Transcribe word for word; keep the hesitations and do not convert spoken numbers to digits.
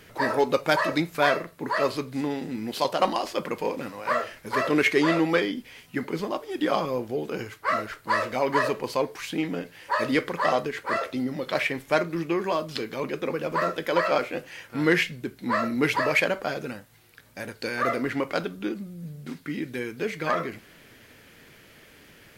com rodapé tudo em ferro, por causa de não, não saltar a massa para fora, não é? As azeitonas caíam no meio e depois andavam ali à volta, as, com as galgas a passar por cima, ali apertadas, porque tinha uma caixa em ferro dos dois lados. A galga trabalhava dentro daquela caixa, mas, de, mas debaixo era pedra. Era, era da mesma pedra de, de, de, das galgas.